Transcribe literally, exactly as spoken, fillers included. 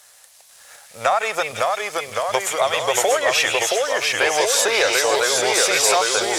Not even, not even, not even. I mean, before you shoot, before you shoot, they will see us, or they will see something.